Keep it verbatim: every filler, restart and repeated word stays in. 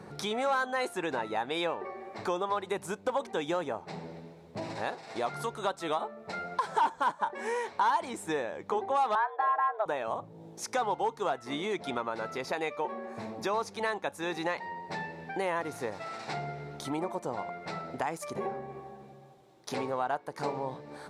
君を案内するのはやめよう。この森でずっと僕といようよ。え？約束が違う？アリス、ここはワンダーランドだよ。しかも僕は自由気ままなチェシャ猫。常識なんか通じない。ねえアリス、君のこと大好きだよ。君の笑った顔も